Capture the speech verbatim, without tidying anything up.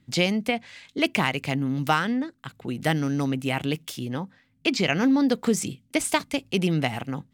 gente le carica in un van a cui danno il nome di Arlecchino e girano il mondo così, d'estate ed d'inverno.